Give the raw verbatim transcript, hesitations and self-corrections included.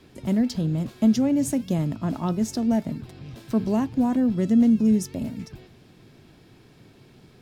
entertainment, and join us again on August eleventh for Blackwater Rhythm and Blues Band.